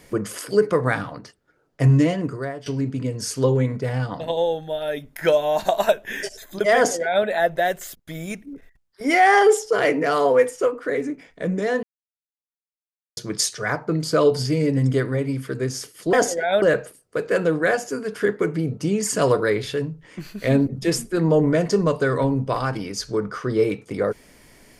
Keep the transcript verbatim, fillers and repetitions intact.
would flip around and then gradually begin slowing down. Oh my God. Flipping yes. around at that speed? Yes, I know. It's so crazy. And then would strap themselves in and get ready for this flip, flip. But then the rest of the trip would be deceleration, and just the momentum of their own bodies would create the art.